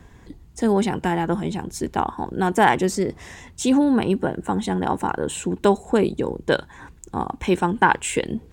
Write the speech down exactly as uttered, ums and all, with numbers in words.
这个我想大家都很想知道哈。那再来就是几乎每一本芳香疗法的书都会有的呃配方大全，